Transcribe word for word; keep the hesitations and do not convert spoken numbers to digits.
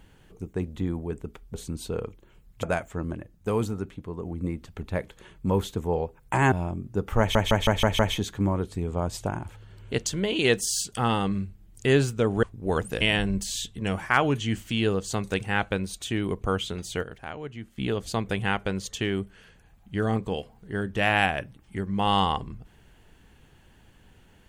that they do with the person served. That for a minute. Those are the people that we need to protect most of all, and um, the precious, precious, precious commodity of our staff. Yeah, to me, it's um, is the risk worth it? And you know, how would you feel if something happens to a person served? How would you feel if something happens to your uncle, your dad, your mom?